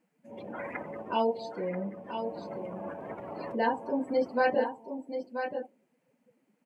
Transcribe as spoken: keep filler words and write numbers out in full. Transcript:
Aufstehen, aufstehen. Lasst uns nicht weiter, lasst uns nicht weiter.